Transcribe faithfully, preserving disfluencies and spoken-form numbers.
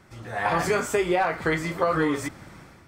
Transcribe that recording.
I was gonna say, yeah, Crazy Frog. Crazy.